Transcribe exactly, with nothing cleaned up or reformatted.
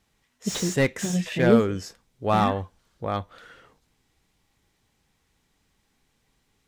Six really shows. Wow. Yeah. Wow.